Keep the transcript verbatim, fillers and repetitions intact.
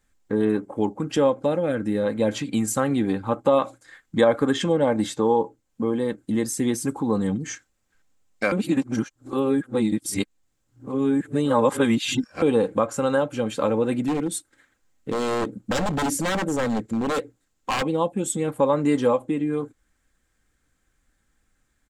e, korkunç cevaplar verdi ya. Gerçek insan gibi. Hatta bir arkadaşım önerdi, işte o böyle ileri seviyesini kullanıyormuş. Demiş ki, "Oy, vay, oy, ben ya vafa bir şey." Böyle bak, sana ne yapacağım, işte arabada gidiyoruz. E, Ben de birisini aradı zannettim. Böyle abi ne yapıyorsun ya falan diye cevap veriyor.